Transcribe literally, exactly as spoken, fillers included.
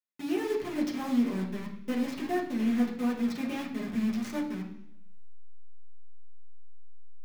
I merely come to tell you, Arthur, that Mister Bethany has brought Mister Gaffney for you to supper.